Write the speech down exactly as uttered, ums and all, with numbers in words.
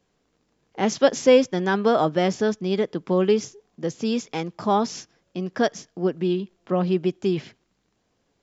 experts says the number of vessels needed to police the seas and costs incurred would be prohibitive